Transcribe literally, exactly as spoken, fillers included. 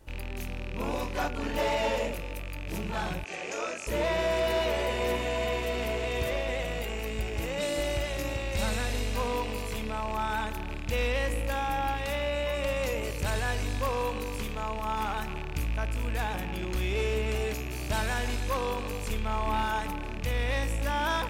Mukabule umake yose Talariko mutima wanjye Lesa eh Talariko mutima wanjye Katulaniwe Talariko mutima wanjye Lesa